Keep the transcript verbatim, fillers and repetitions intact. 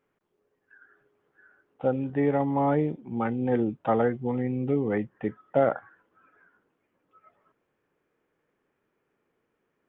தந்திரமாய் மண்ணில் தலைகுனிந்து வைத்திட்ட